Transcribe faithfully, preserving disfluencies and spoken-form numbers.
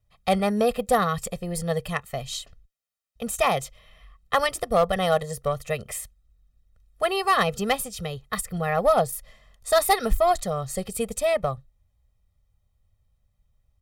and then make a dart if he was another catfish. Instead, I went to the pub and I ordered us both drinks. When he arrived, he messaged me, asking where I was, so I sent him a photo so he could see the table.